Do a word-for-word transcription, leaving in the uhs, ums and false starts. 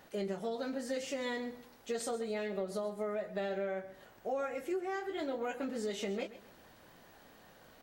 into holding position, just so the yarn goes over it better. Or if you have it in the working position, maybe